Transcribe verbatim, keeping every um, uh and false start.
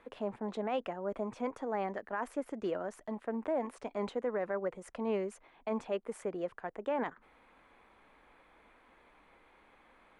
came from Jamaica with intent to land at Gracias a Dios and from thence to enter the river with his canoes and take the city of Cartagena.